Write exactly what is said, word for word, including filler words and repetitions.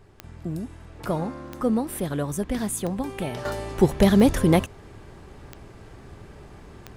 Où, quand, comment faire leurs opérations bancaires pour permettre une activité.